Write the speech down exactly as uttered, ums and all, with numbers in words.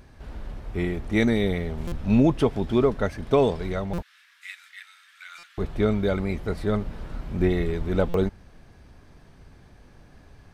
eh, tiene mucho futuro, casi todos, digamos, en, en la cuestión de administración de, de la provincia.